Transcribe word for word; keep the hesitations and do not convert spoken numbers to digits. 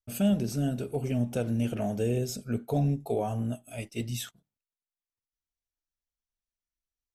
À la fin des Indes orientales néerlandaises, le Khong Koan a été dissous.